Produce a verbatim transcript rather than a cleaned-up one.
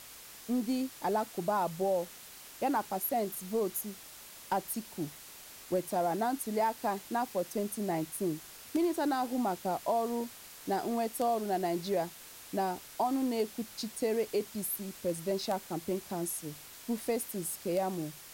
ndị Alakụba abụọ yana pasentị vootu Atiku nwetara na ntuliaka n'afọ twenty nineteen. Minista na-ahụ maka ọrụ na nnweta ọrụ na Naịjirịa na ọnụ na-ekwuchitere A P C Presidential Campaign Council bụ Festus Keyamo